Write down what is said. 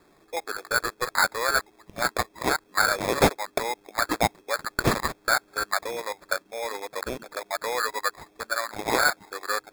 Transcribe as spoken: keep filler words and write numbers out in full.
a toda la comunidad maravillosa, con todo, con más de cincuenta especialistas, dermatólogos, oftalmólogos, traumatólogos, para que se encuentren en una unidad, yo creo que